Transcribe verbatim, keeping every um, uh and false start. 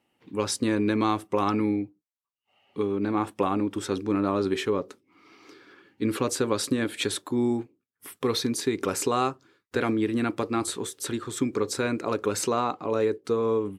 vlastně nemá v plánu, nemá v plánu tu sazbu nadále zvyšovat. Inflace vlastně v Česku v prosinci klesla, teda mírně na patnáct celá osm procenta, ale klesla, ale je to